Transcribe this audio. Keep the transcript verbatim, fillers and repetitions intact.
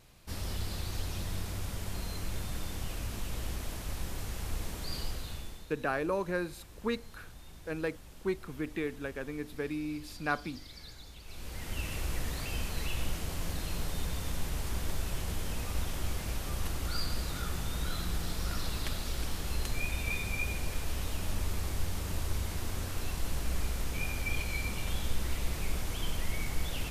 The dialogue has quick and like quick-witted, like I think it's very snappy.